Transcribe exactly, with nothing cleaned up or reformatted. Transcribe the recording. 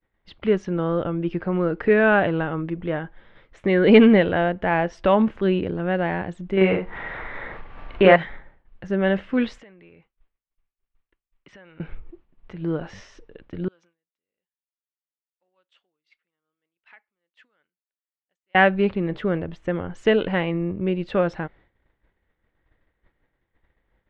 bliver til noget, om vi kan komme ud og køre, eller om vi bliver snedet ind, eller der er stormfri, eller hvad der er. Altså det, mm. ja, altså man er fuldstændig sådan, det lyder, det lyder sådan overtroisk, men i pagt med naturen. Det er virkelig naturen, der bestemmer. Selv herinde midt i Thorshavn.